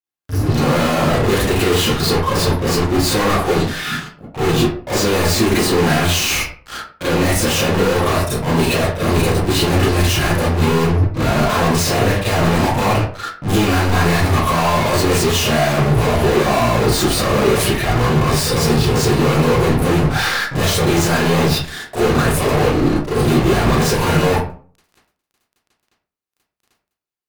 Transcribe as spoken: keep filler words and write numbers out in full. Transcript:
értékelések azok, azok, azok úgy szólnak, hogy, hogy az olyan szürkezónás, neccesebb dolgokat, amiket, amiket a Putyin nem tud megcsináltatni állami szervekkel, nem akar, gyémántbányáknak az őrzése valahol a szubszaharai Afrikában, az, az, egy, az egy olyan dolog, hogy destabilizálni egy kormány valahol Líbiában, ezek olyan dolgok.